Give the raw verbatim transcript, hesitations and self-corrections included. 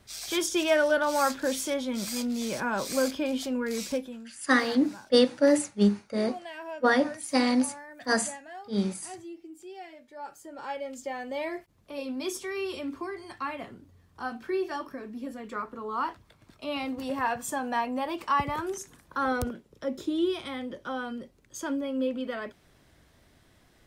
just to get a little more precision in the uh, location where you're picking. Sign papers with the White Sands Trustees. As you can see, I have dropped some items down there. A mystery important item, uh, pre-velcroed because I drop it a lot. And we have some magnetic items, um, a key, and um, something maybe that I